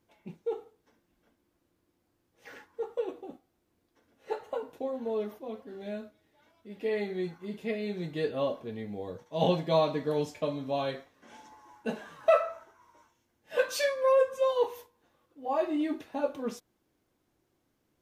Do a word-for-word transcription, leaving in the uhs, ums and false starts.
Poor motherfucker, man. He can't even, he can't even get up anymore. Oh god, the girl's coming by. She runs off. Why do you pepper